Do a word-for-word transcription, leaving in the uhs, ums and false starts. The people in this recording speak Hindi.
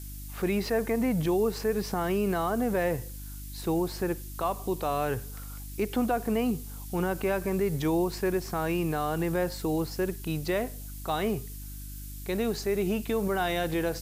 फरीद साहब कहते जो सिर साई ना नवै सो सिर कप उतार। इत्थों तक नहीं, उन्हें क्या कहते जो सिर साई ना निवै सो सिर कीजै काएं। कहते वो सिर ही क्यों बनाया जिहड़ा